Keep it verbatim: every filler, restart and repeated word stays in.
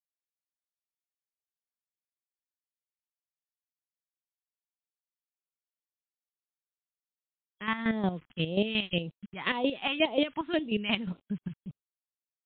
Ah, okey. Ya ahí ella ella puso el dinero.